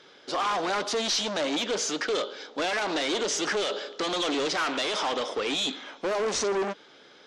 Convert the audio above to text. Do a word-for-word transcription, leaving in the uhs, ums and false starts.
说啊，我要珍惜每一个时刻，我要让每一个时刻都能够留下美好的回忆。我要为生命